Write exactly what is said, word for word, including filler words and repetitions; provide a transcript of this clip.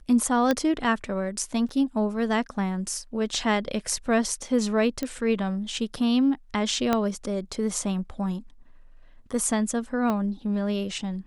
In solitude afterwards, thinking over that glance, which had expressed his right to freedom, she came, as she always did, to the same point, the sense of her own humiliation.